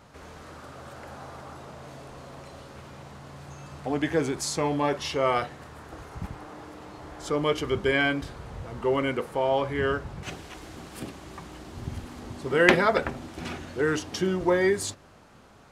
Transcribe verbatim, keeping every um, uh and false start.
Only because it's so much, uh, so much of a bend. I'm going into fall here. So there you have it. There's two ways